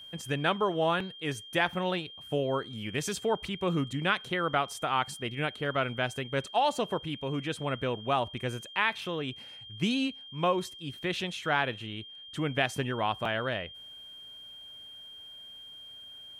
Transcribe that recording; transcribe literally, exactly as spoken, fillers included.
The number one is definitely for you. This is for people who do not care about stocks. They do not care about investing, but it's also for people who just want to build wealth because it's actually the most efficient strategy to invest in your Roth I R A.